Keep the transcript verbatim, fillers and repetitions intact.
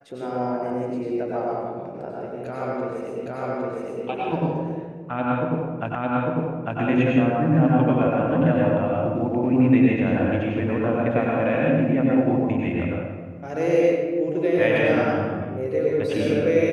चुनाव लेने के दबाव काम कैसे काम कैसे अगले शब्द में आपको बताता हूँ क्या होगा। वोट कोई नहीं देने जा रहा है, पे नोट आपके साथ में रहा है, आपको वोट नहीं देगा। अरे उठ गए मेरे सर पे